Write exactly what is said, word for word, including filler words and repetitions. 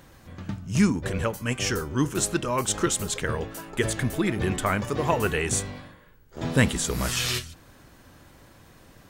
You can help make sure Rufus the Dog's Christmas Carol gets completed in time for the holidays. Thank you so much.